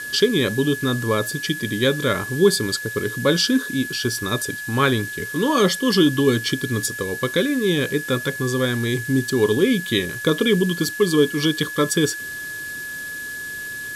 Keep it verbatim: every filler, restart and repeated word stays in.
Решения будут на двадцать четыре ядра, восемь из которых больших и шестнадцать маленьких. Ну а что же до четырнадцатого поколения? Это так называемые Meteor Lake, которые будут использовать уже техпроцесс